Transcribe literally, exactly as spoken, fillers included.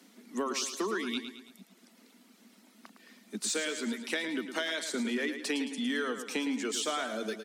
verse three, it says, "And it came to pass in the eighteenth year of King Josiah that